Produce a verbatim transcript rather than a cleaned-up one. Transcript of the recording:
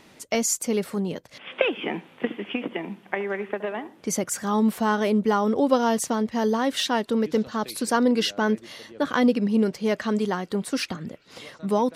Es telefoniert. Station, this is Houston. Are you ready for the event? Die sechs Raumfahrer in blauen Overalls waren per Live-Schaltung mit dem Papst zusammengespannt. Nach einigem Hin und Her kam die Leitung zustande. Wort